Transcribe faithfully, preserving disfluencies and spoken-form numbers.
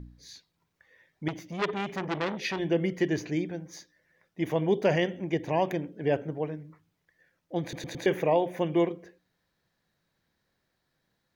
Mit dir beten die Menschen in der Mitte des Lebens, die von Mutterhänden getragen werden wollen. Und zur Frau von Lourdes,